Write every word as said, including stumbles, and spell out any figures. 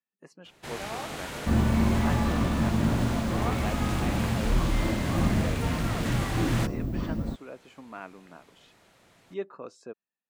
اسمش بشن و صورتشون معلوم نباشه. یه کاسه